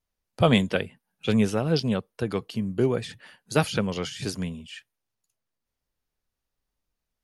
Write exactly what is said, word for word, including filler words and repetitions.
Pamiętaj, że niezależnie od tego, kim byłeś, zawsze możesz się zmienić.